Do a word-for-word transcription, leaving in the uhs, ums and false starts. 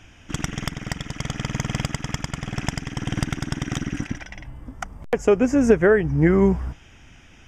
So this is a very new